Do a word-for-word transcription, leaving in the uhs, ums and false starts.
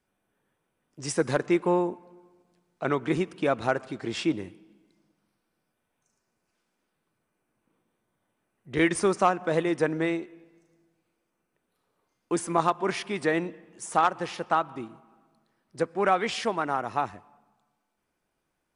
जिस धरती को अनुग्रहित किया भारत की कृषि ने, डेढ़ सौ साल पहले जन्मे उस महापुरुष की जैन सार्ध शताब्दी जब पूरा विश्व मना रहा है,